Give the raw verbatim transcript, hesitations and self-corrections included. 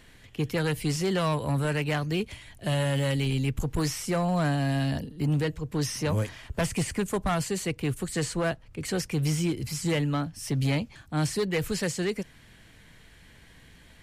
qui a été refusé. Là, on, on va regarder euh, les, les propositions, euh, les nouvelles propositions. Oui. Parce que ce qu'il faut penser, c'est qu'il faut que ce soit quelque chose qui visi- visuellement, c'est bien. Ensuite, il faut s'assurer que